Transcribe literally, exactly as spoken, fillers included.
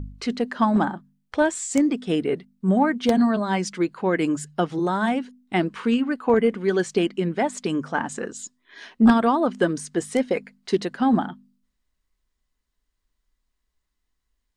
to Tacoma, plus syndicated, more generalized recordings of live and pre-recorded real estate investing classes, not all of them specific to Tacoma.